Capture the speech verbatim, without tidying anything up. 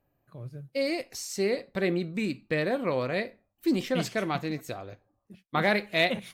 cose. E se premi B per errore, finisce la schermata iniziale. Magari è